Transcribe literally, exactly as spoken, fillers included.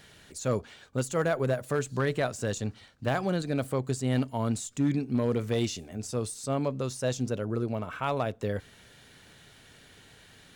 So let's start out with that first breakout session. That one is going to focus in on student motivation. And so some of those sessions that I really want to highlight there